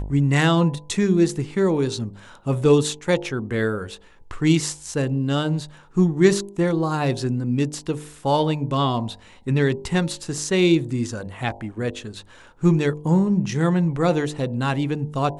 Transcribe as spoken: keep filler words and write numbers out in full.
Renowned, too, is the heroism of those stretcher-bearers, priests and nuns who risked their lives in the midst of falling bombs in their attempts to save these unhappy wretches, whom their own German brothers had not even thought